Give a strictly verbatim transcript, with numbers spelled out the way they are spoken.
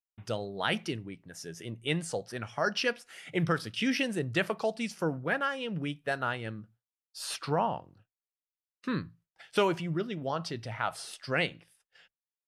delight in weaknesses, in insults, in hardships, in persecutions, in difficulties. For when I am weak, then I am strong. Hmm. So if you really wanted to have strength,